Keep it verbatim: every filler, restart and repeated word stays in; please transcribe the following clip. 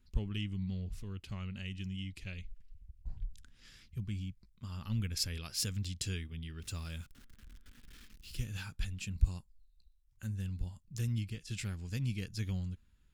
probably even more for retirement age in the U K. You'll be, uh, I'm going to say like seventy-two when you retire. You get that pension pot, and then what? Then you get to travel. Then you get to go on the